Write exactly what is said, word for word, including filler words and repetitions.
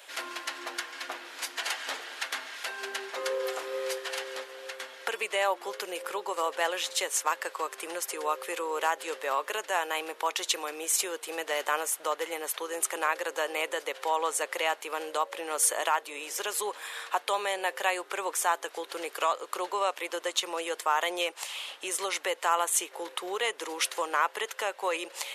Prvi deo kulturnih krugova obeležit će svakako aktivnosti u okviru Radio Beograda. Naime, počet ćemo emisiju time da je danas dodeljena studentska nagrada Neda De Polo za kreativan doprinos radio izrazu, a tome na kraju prvog sata kulturnih krugova pridodat ćemo i otvaranje izložbe Talasi kulture, društvo napretka, koji